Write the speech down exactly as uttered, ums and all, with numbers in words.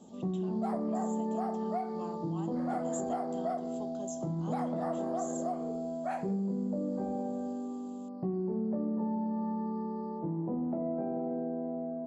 Return for the second time while one has stepped down to focus on other interests.